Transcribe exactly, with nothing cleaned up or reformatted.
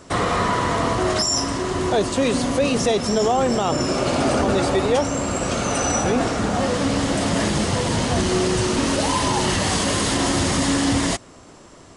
Oh, it's two fees heads in a row, Mum, on this video. See?